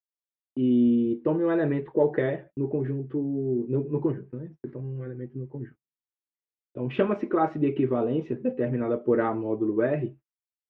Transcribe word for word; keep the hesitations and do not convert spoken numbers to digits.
e tome um elemento qualquer no conjunto, no, no conjunto, né? Você toma um elemento no conjunto. Então, chama-se classe de equivalência, determinada por A módulo R,